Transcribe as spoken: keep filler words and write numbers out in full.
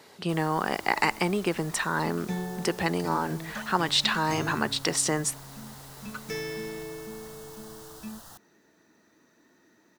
You know, at any given time, depending on how much time, how much distance